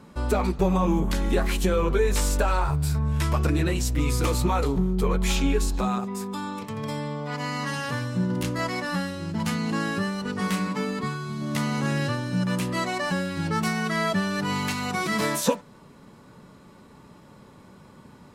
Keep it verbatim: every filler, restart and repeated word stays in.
Tam pomalu, jak chtěl by stát, patrně nejspíš z rozmaru, to lepší je spát. Co